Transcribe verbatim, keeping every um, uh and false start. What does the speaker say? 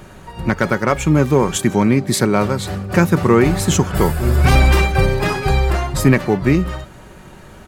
Να καταγράψουμε εδώ, στη Φωνή της Ελλάδας, κάθε πρωί στις οκτώ. Στην εκπομπή